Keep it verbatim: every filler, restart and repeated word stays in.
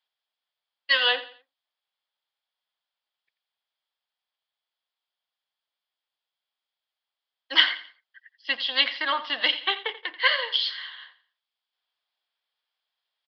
C'est vrai. C'est une excellente idée.